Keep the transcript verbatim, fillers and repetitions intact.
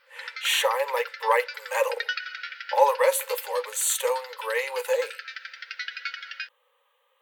shine like bright metal. All the rest of the fort was stone gray with age.